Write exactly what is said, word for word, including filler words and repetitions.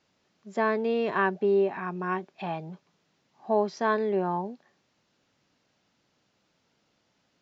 Zainal Abidin Ahmad and Hossan Leong